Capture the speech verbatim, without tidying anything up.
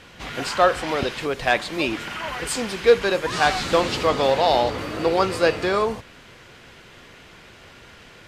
and start from where the two attacks meet, it seems a good bit of attacks don't struggle at all, and the ones that do,